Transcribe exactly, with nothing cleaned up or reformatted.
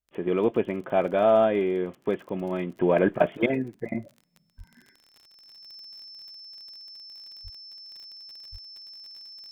anestesiólogo pues se encarga eh, pues como de intubar al paciente.